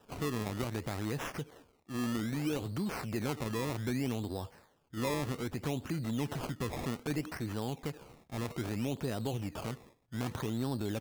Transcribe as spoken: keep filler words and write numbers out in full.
dans la gare de Paris-Est, où une lueur douce des lampadaires baignait l'endroit. L'air était empli d'une anticipation électrisante, alors que j'ai monté à bord du train, m'imprégnant de